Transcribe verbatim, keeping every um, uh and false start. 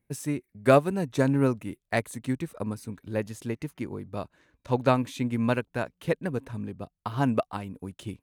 ꯑꯁꯤ governor ꯖꯦꯅꯔꯦꯜꯒꯤ executive ꯑꯃꯁꯨꯡ ꯂꯦꯖꯤꯁꯂꯦꯇꯤꯕꯀꯤ ꯑꯣꯏꯕ ꯊꯧꯗꯥꯡꯁꯤꯡꯒꯤ ꯃꯔꯛꯇ ꯈꯦꯠꯅꯕ ꯊꯝꯂꯤꯕ ꯑꯍꯥꯟꯕ ꯑꯥꯏꯟ ꯑꯣꯏꯈꯤ꯫